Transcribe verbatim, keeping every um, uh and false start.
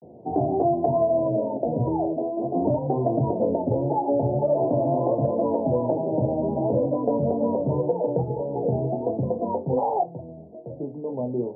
Signo valeu.